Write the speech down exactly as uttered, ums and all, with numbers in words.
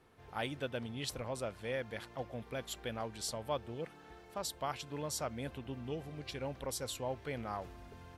A ida da ministra Rosa Weber ao Complexo Penal de Salvador faz parte do lançamento do novo mutirão processual penal.